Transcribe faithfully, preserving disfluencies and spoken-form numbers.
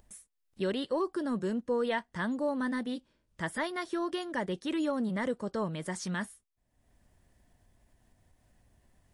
より多くの文法や単語を学び、多彩な表現ができるようになることを目指します。